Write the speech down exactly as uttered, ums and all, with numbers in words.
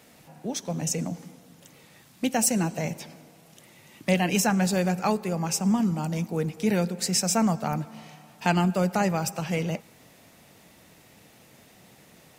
Uskomme sinun. Mitä sinä teet? Meidän isämme söivät autiomassa mannaa, niin kuin kirjoituksissa sanotaan. Hän antoi taivaasta heille